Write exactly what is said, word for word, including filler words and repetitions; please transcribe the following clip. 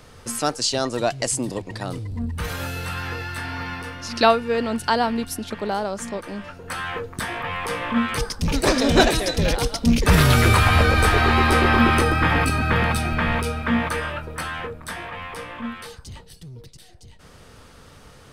bis zwanzig Jahren sogar Essen drucken kann. Ich glaube, wir würden uns alle am liebsten Schokolade ausdrucken.